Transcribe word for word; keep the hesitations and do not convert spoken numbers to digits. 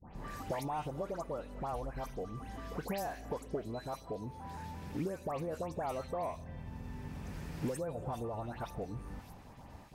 ต่อมาผมก็จะมาเปิดเตานะครับผมแค่กดปุ่มนะครับผมเลือกเตาที่เราต้องการแล้วก็เลเวลของความร้อนนะครับผม